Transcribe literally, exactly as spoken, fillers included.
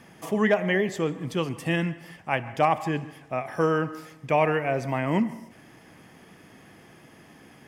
Before we got married, so in two thousand ten, I adopted uh, her daughter as my own.